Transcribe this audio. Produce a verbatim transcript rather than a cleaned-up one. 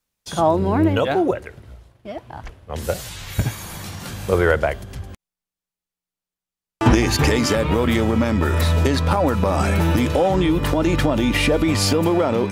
Call morning. Knuckle yeah. weather. Yeah. I'm done. We'll be right back. This K Z Rodeo Remembers is powered by the all-new twenty twenty Chevy Silverado